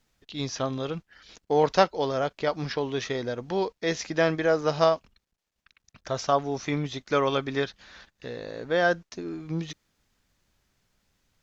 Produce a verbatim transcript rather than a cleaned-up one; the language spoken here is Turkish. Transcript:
insanların ortak olarak yapmış olduğu şeyler. Bu eskiden biraz daha tasavvufi müzikler olabilir, Eee, veya t- müzik